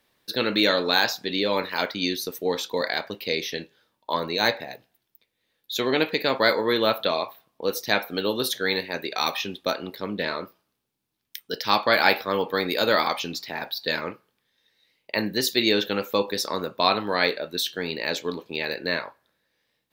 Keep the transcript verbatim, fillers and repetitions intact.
This is going to be our last video on how to use the Fourscore application on the iPad. So we're going to pick up right where we left off. Let's tap the middle of the screen and have the options button come down. The top right icon will bring the other options tabs down. And this video is going to focus on the bottom right of the screen as we're looking at it now.